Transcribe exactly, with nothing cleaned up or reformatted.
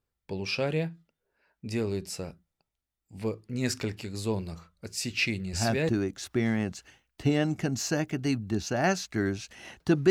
полушария, делается в нескольких зонах отсечения связи. ten consecutive disasters to